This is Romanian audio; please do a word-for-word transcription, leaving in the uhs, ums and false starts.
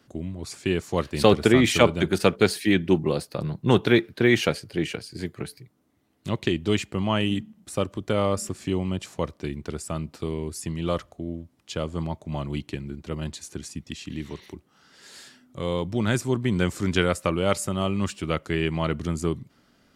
cum, o să fie foarte sau interesant. Sau treizeci și șapte, că s-ar putea să fie dublu asta, nu? Nu, treizeci și șase, treizeci și șase, zic prostii. Ok, doisprezece mai s-ar putea să fie un meci foarte interesant, similar cu ce avem acum în weekend între Manchester City și Liverpool. Bun, hai să vorbim de înfrângerea asta lui Arsenal. Nu știu dacă e mare brânză